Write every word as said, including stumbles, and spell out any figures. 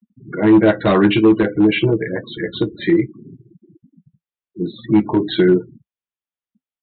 going back to our original definition of x, x of t is equal to